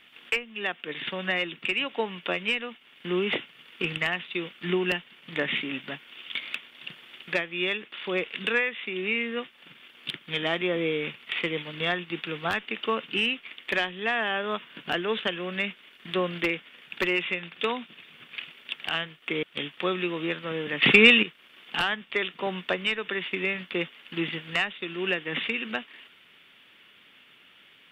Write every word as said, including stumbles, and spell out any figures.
en la persona del querido compañero Luis Ignacio Lula da Silva. Gadiel fue recibido en el área de ceremonial diplomático y trasladado a los salones donde presentó ante el pueblo y gobierno de Brasil, ante el compañero presidente Luis Ignacio Lula da Silva,